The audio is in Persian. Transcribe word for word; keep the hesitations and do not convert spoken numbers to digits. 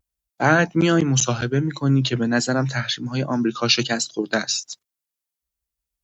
بعد میای مصاحبه میکنی که به نظرم تحریمهای آمریکا شکست خورده است.